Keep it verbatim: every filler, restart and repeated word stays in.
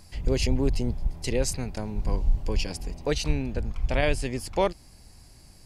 И очень будет интересно там поучаствовать. Очень нравится вид спорта.